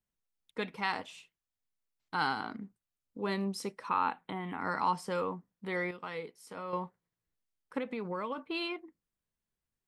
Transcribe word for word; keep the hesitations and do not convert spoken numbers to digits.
good catch. Um, Whimsicott and are also very light. So could it be Whirlipede?